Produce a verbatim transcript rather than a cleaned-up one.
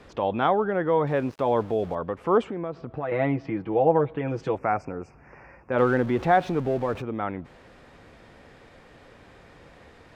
installed. Now we're going to go ahead and install our bull bar, but first we must apply anti-seize to all of our stainless steel fasteners that are going to be attaching the bull bar to the mounting.